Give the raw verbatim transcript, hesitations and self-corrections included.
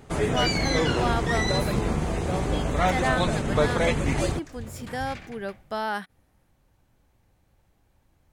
ꯑꯩꯈꯣꯏꯒꯤ ꯄꯨꯟꯁꯤꯗ ꯄꯨꯔꯛꯄ